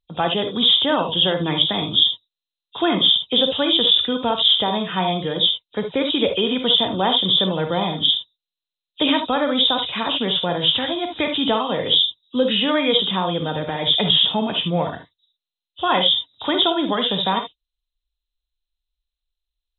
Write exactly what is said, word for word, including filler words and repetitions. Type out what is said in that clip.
budget, we still deserve nice things. Quince is a place to scoop up stunning high-end goods for fifty to eighty percent less than similar brands. They have buttery soft cashmere sweaters starting at fifty dollars, luxurious Italian leather bags, and so much more. Plus, Quince only works with fact